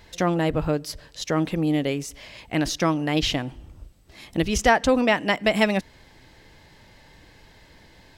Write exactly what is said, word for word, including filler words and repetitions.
strong neighbourhoods, strong communities, and a strong nation. And if you start talking about na- having a